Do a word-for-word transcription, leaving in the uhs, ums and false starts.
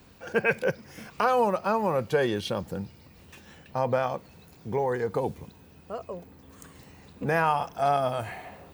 I want I want to tell you something about Gloria Copeland. Uh-oh. Now, uh,